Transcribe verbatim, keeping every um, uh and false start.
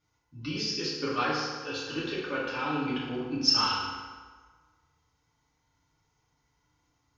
Dies ist bereits das dritte Quartal mit rotem Zahn.